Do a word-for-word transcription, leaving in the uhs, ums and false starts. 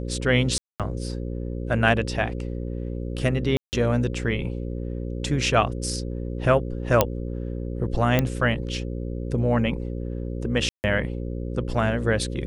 Strange sounds. A night attack. Kennedy and Joe in the tree. Two shots. Help, help. Reply in French. The morning. The missionary. The plan of rescue.